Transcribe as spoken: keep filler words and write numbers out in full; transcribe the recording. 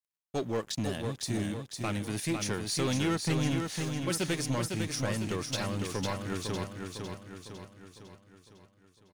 What works now what works to now planning for the future? For the so, future. in your so opinion, in your opinion what's the biggest marketing trend or challenge for marketers?